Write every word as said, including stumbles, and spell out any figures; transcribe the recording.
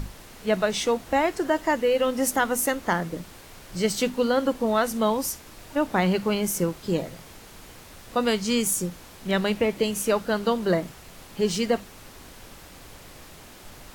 e abaixou perto da cadeira onde estava sentada. Gesticulando com as mãos, meu pai reconheceu o que era. Como eu disse, minha mãe pertencia ao candomblé, regida